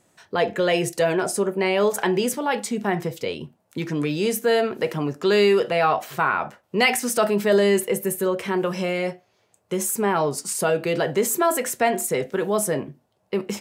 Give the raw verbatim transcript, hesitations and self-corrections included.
like glazed donut sort of nails, and these were like two pounds fifty. You can reuse them, they come with glue, they are fab. Next for stocking fillers is this little candle here. This smells so good. Like, this smells expensive, but it wasn't. It,